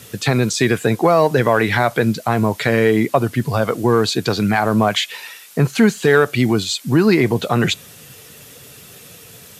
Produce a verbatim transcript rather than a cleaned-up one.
the tendency to think, well, they've already happened. I'm okay. Other people have it worse. It doesn't matter much. And through therapy was really able to understand